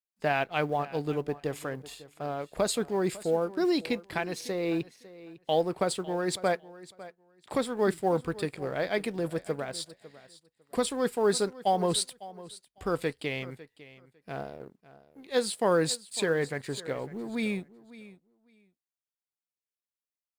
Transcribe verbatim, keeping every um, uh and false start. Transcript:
that I want a little bit different. Uh, Quest for Glory four, really could kind of say all the Quest for Glories, but Quest for Glory four in particular, I, I could live with the rest. Quest for Glory four is an almost perfect game uh, as far as Sierra Adventures go. We